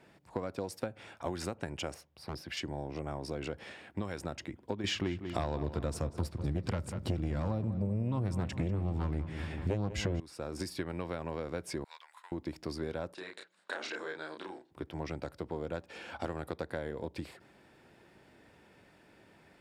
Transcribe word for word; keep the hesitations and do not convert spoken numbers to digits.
v chovateľstve a už za ten čas som si všimol, že naozaj, že mnohé značky odišli, alebo teda sa postupne vytratili, ale mnohé značky inovovali, vylepšujú sa, zistíme nové a nové veci ohľadom chovu týchto zvieratiek, každého jedného druhu, keď to môžem takto povedať, a rovnako tak aj o tých